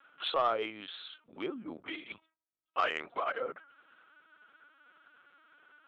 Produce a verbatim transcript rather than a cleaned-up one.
size will you be?" I inquired.